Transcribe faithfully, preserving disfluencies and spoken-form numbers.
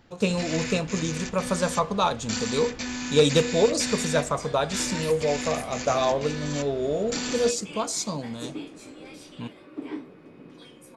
eu tenho o tempo livre para fazer a faculdade, entendeu? E aí depois que eu fizer a faculdade, sim, eu volto a, a dar aula em uma outra situação, né?